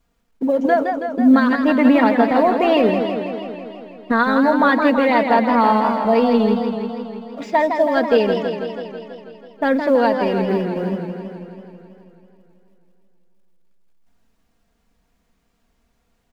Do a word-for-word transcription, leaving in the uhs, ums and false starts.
मतलब माथे पे भी आता था वो तेल। हाँ वो माथे पे रहता था। वही सरसों का तेल। सरसों का तेल बिल्कुल।